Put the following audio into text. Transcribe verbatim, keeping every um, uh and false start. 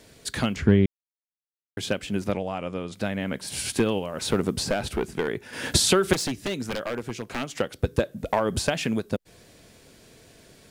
country. Perception is that a lot of those dynamics still are sort of obsessed with very surfacey things that are artificial constructs, but that our obsession with them